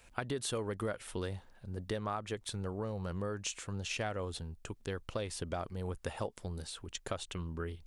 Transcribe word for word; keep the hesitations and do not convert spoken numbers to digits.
I did so regretfully, and the dim objects in the room emerged from the shadows and took their place about me with the helpfulness which custom breeds.